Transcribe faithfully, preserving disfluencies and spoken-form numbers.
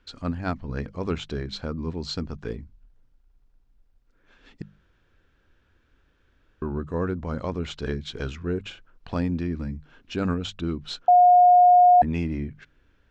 Unhappily, other states had little sympathy. Were regarded by other states as rich, plain-dealing, generous dupes, needy,